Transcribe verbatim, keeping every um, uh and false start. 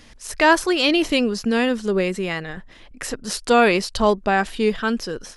Scarcely anything was known of Louisiana, except the stories told by a few hunters.